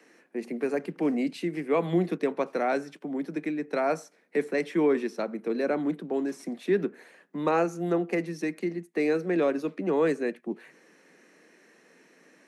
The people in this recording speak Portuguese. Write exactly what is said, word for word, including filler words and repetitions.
A gente tem que pensar que, pô, Nietzsche viveu há muito tempo atrás e, tipo, muito do que ele traz reflete hoje, sabe? Então ele era muito bom nesse sentido, mas não quer dizer que ele tenha as melhores opiniões, né? Tipo,